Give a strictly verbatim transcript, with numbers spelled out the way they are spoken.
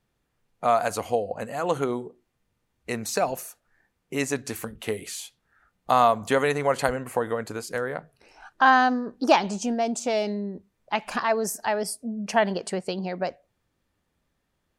uh, as a whole. And Elihu himself is a different case. Um, do you have anything you want to chime in before I go into this area? Um, yeah. Did you mention? I, I was I was trying to get to a thing here, but